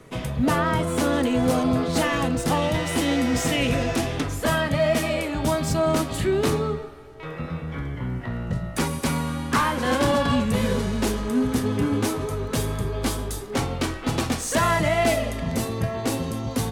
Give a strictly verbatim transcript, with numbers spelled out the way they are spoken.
My sunny one shines so sincere, sunny one so true. I love you, sunny.